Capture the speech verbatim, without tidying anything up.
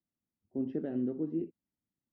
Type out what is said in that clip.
concependo così